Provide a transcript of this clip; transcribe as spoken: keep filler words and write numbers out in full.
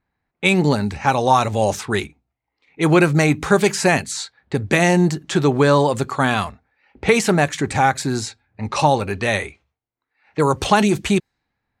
England had a lot of all three. It would have made perfect sense to bend to the will of the crown, pay some extra taxes, and call it a day. There were plenty of people